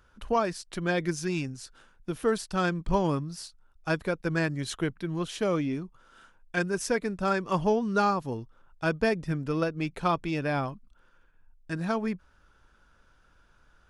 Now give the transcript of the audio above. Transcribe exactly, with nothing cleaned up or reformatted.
twice to magazines. The first time poems, I've got the manuscript and will show you, and the second time a whole novel. I begged him to let me copy it out. And how we